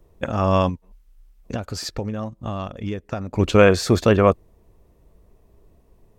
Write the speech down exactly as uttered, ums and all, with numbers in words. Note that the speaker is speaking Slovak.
uh, ako si spomínal, uh, je tam kľúčové sústreďovať